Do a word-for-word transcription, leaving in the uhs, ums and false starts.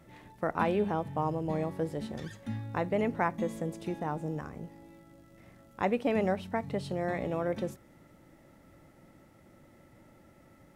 for I U Health Ball Memorial Physicians. I've been in practice since two thousand nine. I became a nurse practitioner in order to